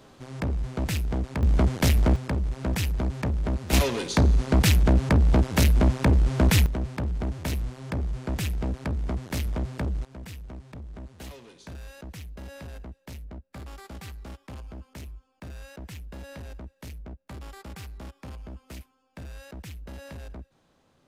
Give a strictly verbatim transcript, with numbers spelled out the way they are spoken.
Elvis.